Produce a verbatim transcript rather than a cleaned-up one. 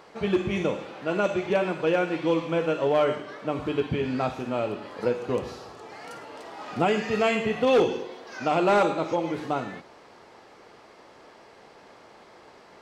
Pilipino na nabigyan ng Bayani Gold Medal Award ng Philippine National Red Cross. nineteen ninety-two, nahalal na congressman.